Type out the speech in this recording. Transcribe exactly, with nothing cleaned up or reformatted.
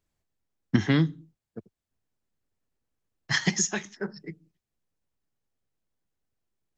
Ujú. Exacto, sí.